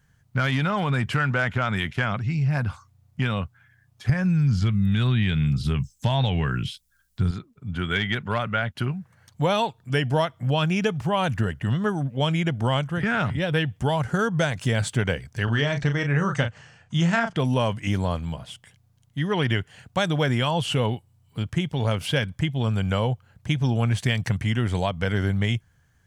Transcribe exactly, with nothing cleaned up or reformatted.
Now, you know, when they turned back on the account, he had, you know, tens of millions of followers. Does do they get brought back to him? Well, they brought Juanita Broaddrick. Do you remember Juanita Broaddrick? Yeah. Yeah, they brought her back yesterday. They reactivated her account. You have to love Elon Musk. You really do. By the way, they also, the people have said, people in the know, people who understand computers a lot better than me,